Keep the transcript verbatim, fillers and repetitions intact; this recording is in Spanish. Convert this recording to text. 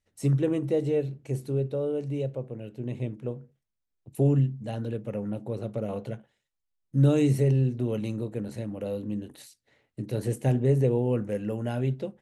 Simplemente ayer que estuve todo el día, para ponerte un ejemplo, full, dándole para una cosa, para otra, no hice el Duolingo que no se demora dos minutos. Entonces tal vez debo volverlo un hábito